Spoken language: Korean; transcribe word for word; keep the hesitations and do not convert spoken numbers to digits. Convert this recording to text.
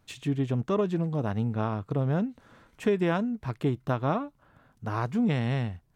지지율이 좀 떨어지는 것 아닌가. 그러면 최대한 밖에 있다가 나중에